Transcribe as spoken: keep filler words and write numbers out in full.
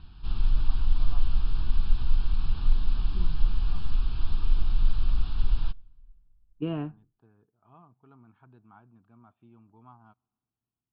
ياه! كانت آه كل ما نحدد ميعاد نتجمع فيه يوم جمعة